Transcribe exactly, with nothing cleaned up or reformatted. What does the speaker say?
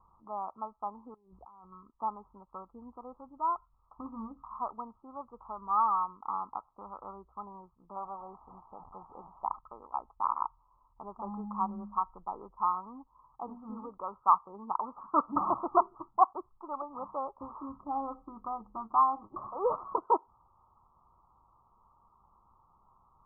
the my friend whose um, family's from the Philippines that I told you about, mm-hmm. her, when she lived with her mom um, up through her early twenties, their relationship was exactly like that. And it's like um, you kind of just have to bite your tongue. And mm-hmm. she would go shopping. That was her I was dealing with it. If you care if she breaks the bank.